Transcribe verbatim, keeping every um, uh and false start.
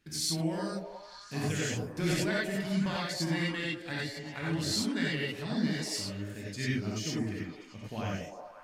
It's sore. Does, does Electric E-Box, do they make, I, I will assume they make helmets. If they do, I'm sure we can apply